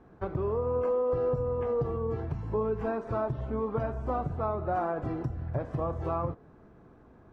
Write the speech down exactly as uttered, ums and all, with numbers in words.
Pois essa chuva é só saudade, é só saudade.